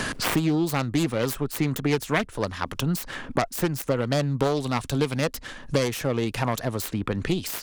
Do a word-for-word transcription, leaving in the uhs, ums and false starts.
Seals and beavers would seem to be its rightful inhabitants, but since there are men bold enough to live in it, they surely cannot ever sleep in peace.